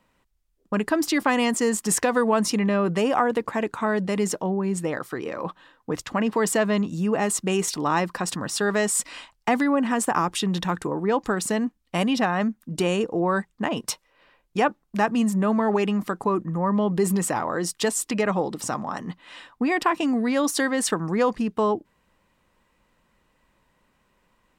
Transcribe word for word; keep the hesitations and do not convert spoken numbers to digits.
When it comes to your finances, Discover wants you to know they are the credit card that is always there for you. With twenty-four seven U S-based live customer service, everyone has the option to talk to a real person anytime, day or night. Yep, that means no more waiting for, quote, normal business hours just to get a hold of someone. We are talking real service from real people.